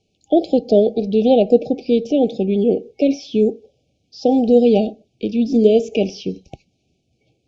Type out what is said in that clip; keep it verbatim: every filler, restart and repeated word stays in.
Entre-temps, il devient la copropriété entre l'Union Calcio Sampdoria et l'Udinese Calcio.